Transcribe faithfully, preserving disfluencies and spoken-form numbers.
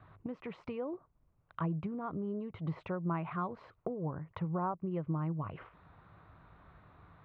Mister Steele, I do not mean you to disturb my house or to rob me of my wife."